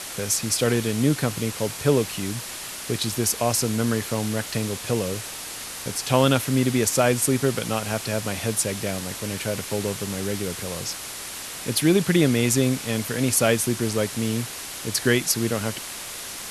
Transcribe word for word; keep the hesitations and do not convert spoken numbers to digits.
this. He started a new company called PillowCube, which is this awesome memory foam rectangle pillow that's tall enough for me to be a side sleeper but not have to have my head sag down like when I try to fold over my regular pillows. It's really pretty amazing, and for any side sleepers like me, it's great so we don't have to